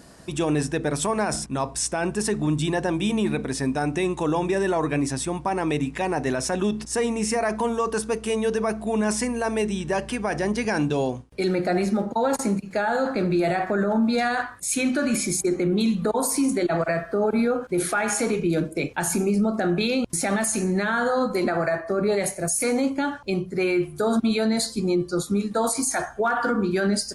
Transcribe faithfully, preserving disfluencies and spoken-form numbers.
millones de personas. No obstante, según Gina Tambini, representante en Colombia de la Organización Panamericana de la Salud, se iniciará con lotes pequeños de vacunas en la medida que vayan llegando. El mecanismo COVAX ha indicado que enviará a Colombia ciento diecisiete mil dosis de laboratorio de Pfizer y BioNTech. Asimismo, también se han asignado del laboratorio de AstraZeneca entre dos millones quinientos mil dosis a cuatro millones